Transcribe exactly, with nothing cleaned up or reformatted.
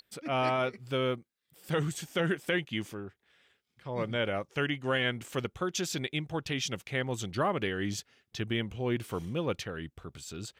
Uh, the th- th- thank you for calling that out. thirty grand for the purchase and importation of camels and dromedaries to be employed for military purposes.